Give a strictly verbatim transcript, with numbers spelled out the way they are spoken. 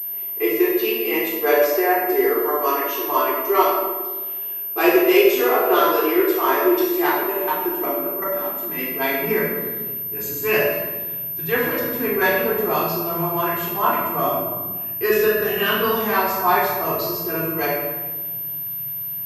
a fifteen inch red stag deer harmonic shamanic drum. By the nature of nonlinear time, we just happen to have the drum that we're about to make right here. This is it. The difference between regular drums and the harmonic shamanic drum is that the handle has five spokes instead of the regular.